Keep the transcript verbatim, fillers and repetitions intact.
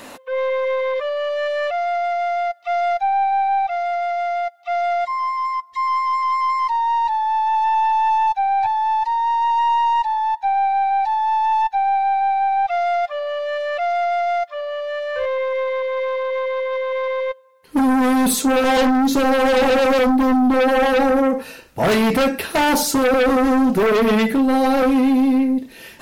The swans on the moor by the castle they glide,